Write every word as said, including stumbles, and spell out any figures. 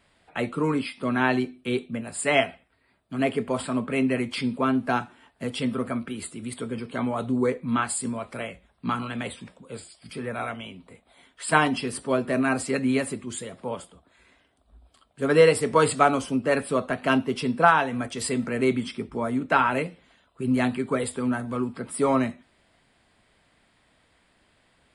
ai cronici Tonali e Bennacer. Non è che possano prendere cinquanta eh, centrocampisti, visto che giochiamo a due, massimo a tre, ma non è mai su succede raramente. Sanchez può alternarsi a Diaz e tu sei a posto. Bisogna vedere se poi si vanno su un terzo attaccante centrale, ma c'è sempre Rebic che può aiutare, quindi anche questo è una valutazione